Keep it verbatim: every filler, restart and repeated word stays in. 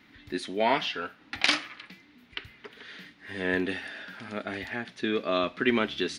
this washer, and uh, I have to uh, pretty much just